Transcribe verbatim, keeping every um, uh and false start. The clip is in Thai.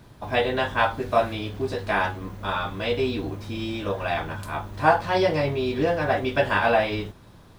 ขออภัยด้วยนะครับคือตอนนี้ผู้จัดการไม่ได้อยู่ที่โรงแรมนะครับถ้าถ้ายังไงมีเรื่องอะไรมีปัญหาอะไร